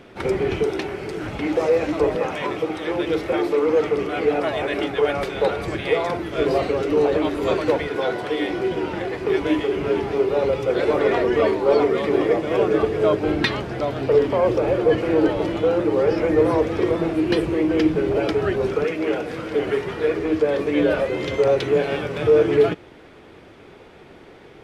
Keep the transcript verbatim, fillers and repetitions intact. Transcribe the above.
Just down the river from the and he went to twenty-eight first. So as far as the head of the field is concerned, we're entering the last two hundred fifty metres, and Romania has extended their lead ahead of Serbia.